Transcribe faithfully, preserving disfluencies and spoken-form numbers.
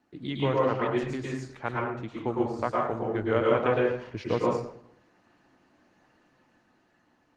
Igor Stravinskys Canticum Sacrum gehört hatte, beschloss